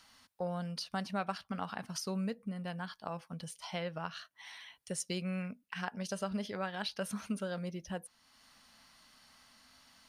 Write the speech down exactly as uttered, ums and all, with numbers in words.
Und manchmal wacht man auch einfach so mitten in der Nacht auf und ist hellwach. Deswegen hat mich das auch nicht überrascht, dass unsere Meditation